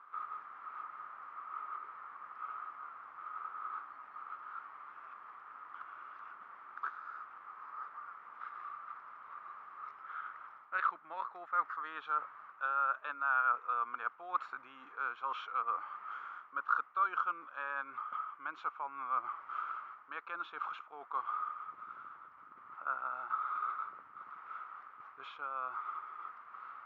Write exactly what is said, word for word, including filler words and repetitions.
De groep Morgolf heb ik verwezen uh, en naar uh, meneer Poort, die uh, zelfs uh, met getuigen en mensen van uh, meer kennis heeft gesproken. Uh, dus uh,